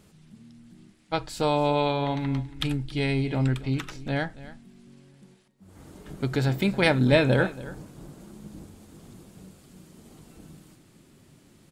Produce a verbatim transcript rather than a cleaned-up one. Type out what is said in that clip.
Got some Pinkade on repeat there. Because I think we have leather.